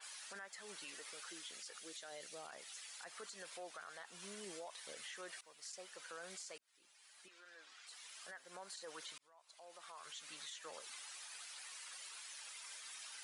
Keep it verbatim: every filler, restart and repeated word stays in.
When I told you the conclusions at which I had arrived, I put in the foreground that Mimi Watford should, for the sake of her own safety, be removed, and that the monster which had wrought all the harm should be destroyed.